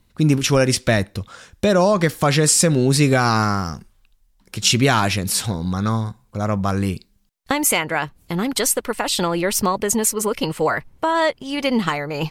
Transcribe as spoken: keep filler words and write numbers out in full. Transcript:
quindi ci vuole rispetto, però che facesse musica che ci piace, insomma, no? Quella roba lì. I'm Sandra, and I'm just the professional your small business was looking for. But you didn't hire me